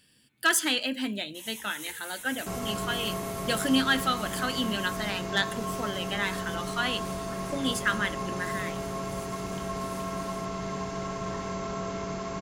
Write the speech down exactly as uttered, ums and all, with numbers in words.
ก็ใช้ไอ้แผ่นใหญ่นี้ไปก่อนเนี่ยค่ะแล้วก็เดี๋ยวพรุ่งนี้ค่อยเดี๋ยวคืนนี้ออย forward เข้าอีเมลนักแสดงและทุกคนเลยก็ได้ค่ะแล้วค่อยพรุ่งนี้เช้ามาเดี๋ยวพิมพ์มาให้